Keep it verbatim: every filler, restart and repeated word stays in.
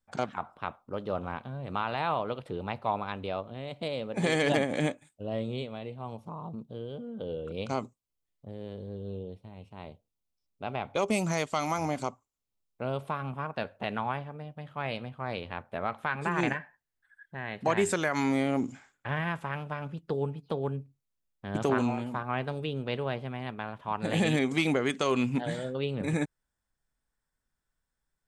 ขับขับรถยนต์มาเอ้ยมาแล้วแล้วก็ถือไม้กลองมาอันเดียวเอ้ยสวัสดีเพื่อน อะไรอย่างงี้มาที่ห้องซ้อมเออเอออย่างงี้ครับเออเออใช่ใช่แล้วแบบ แล้วเพลงไทยฟังมั่งไหมครับเออฟังครับแต่แต่น้อยครับไม่ไม่ค่อยไม่ค่อยครับแต่ว่าฟังได้นะใช่ใช่บอดี้สแลมอ่าฟังฟังพี่ตูนพี่ตูนเออฟังพี่ตูน ฟังอะไรต้องวิ่งไปด้วยใช่ไหมมาราธอนอะไรอย่างงี้ วิ่งแบบพี่ตูน เออวิ่งแบบ